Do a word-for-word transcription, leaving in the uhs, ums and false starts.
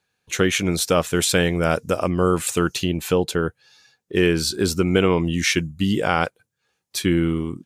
filtration and stuff, they're saying that the a MERV thirteen filter is is the minimum you should be at to